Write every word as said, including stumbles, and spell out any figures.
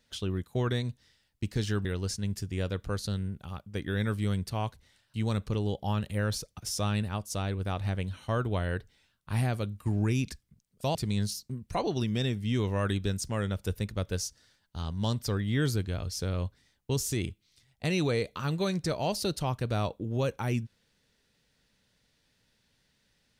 actually recording, because you're, you're listening to the other person uh, that you're interviewing talk, you want to put a little on-air sign outside without having hardwired. I have a great thought to me, and probably many of you have already been smart enough to think about this uh, months or years ago, so we'll see. Anyway, I'm going to also talk about what I